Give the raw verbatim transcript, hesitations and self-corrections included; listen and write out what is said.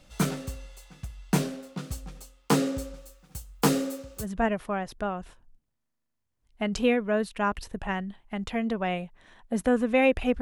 It was better for us both. And here Rose dropped the pen and turned away, as though the very paper